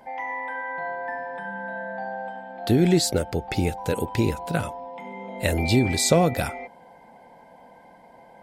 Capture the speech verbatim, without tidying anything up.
Du lyssnar på Peter och Petra, en julsaga.